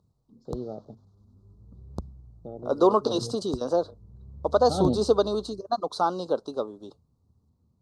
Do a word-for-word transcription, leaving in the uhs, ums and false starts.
सही बात है, दोनों टेस्टी चीज है सर। और पता है हाँ सूजी से बनी हुई चीज है ना, नुकसान नहीं करती कभी भी।